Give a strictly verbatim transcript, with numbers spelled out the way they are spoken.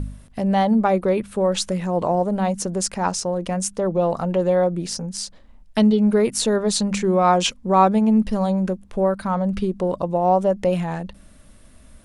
And then by great force they held all the knights of this castle against their will under their obeisance, and in great service and truage, robbing and pilling the poor common people of all that they had.